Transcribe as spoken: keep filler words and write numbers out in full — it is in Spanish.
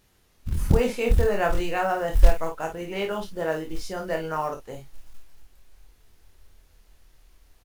Fue jefe de la Brigada de Ferrocarrileros de la División del Norte.